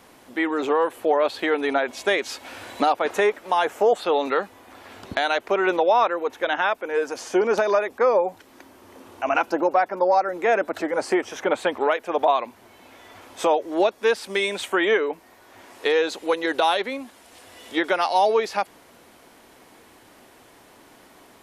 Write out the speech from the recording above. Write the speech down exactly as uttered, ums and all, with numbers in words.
be reserved for us here in the United States. Now, if I take my full cylinder and I put it in the water, what's going to happen is as soon as I let it go, I'm going to have to go back in the water and get it, but you're going to see it's just going to sink right to the bottom. So what this means for you is when you're diving, you're going to always have